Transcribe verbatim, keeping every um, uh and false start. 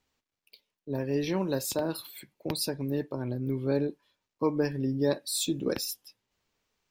La région de la Sarre fut concernée par la nouvelle Oberliga Südwest.